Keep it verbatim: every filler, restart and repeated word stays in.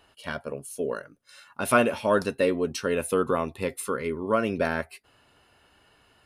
capital for him. I find it hard that they would trade a third round pick for a running back